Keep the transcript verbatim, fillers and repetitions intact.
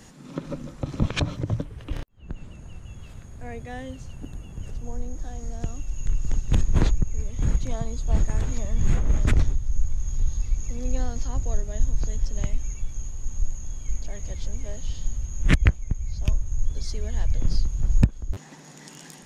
Alright guys, it's morning time now. Gianni's back out here. I'm gonna get on a topwater bite hopefully today. Try to catch some fish. So, let's see what happens.